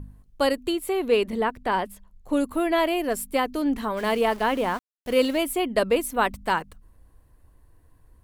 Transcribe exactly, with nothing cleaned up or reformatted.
परतीचे वेध लागताच खुळखुळणारे रस्त्यातून धावणाऱ्या गाड्या रेल्वेचे डबेच वाटतात.